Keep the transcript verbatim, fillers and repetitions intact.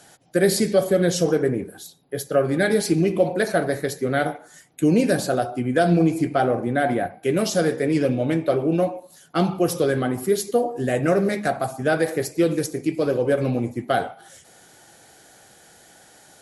Tres situaciones sobrevenidas, extraordinarias y muy complejas de gestionar, que unidas a la actividad municipal ordinaria, que no se ha detenido en momento alguno, han puesto de manifiesto la enorme capacidad de gestión de este equipo de gobierno municipal.